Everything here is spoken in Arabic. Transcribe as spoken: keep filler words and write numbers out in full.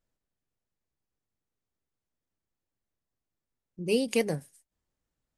ليه كده؟